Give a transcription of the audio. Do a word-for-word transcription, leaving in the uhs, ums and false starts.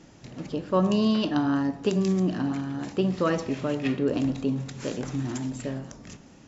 Okay, for me uh think uh think twice before you do anything that is my answer